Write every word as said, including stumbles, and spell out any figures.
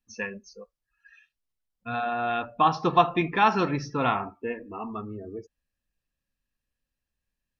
senso. Uh, pasto fatto in casa o ristorante? Mamma mia, questo